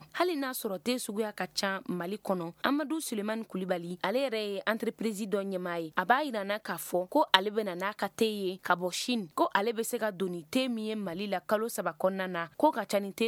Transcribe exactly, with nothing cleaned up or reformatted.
Hali n'a sɔrɔ te suguya ka ca Mali kɔnɔ, Amadu Sulemani Kulibali ale yɛrɛ ye entreprise dɔ ɲɛmaa ye. A b'a yirana k'a fɔ ko ale bɛna n'a ka te ye ka bɔ Chine, ko ale bɛ se ka doni te min ye Mali la kalo saba kɔnɔna na, ko ka ca ni te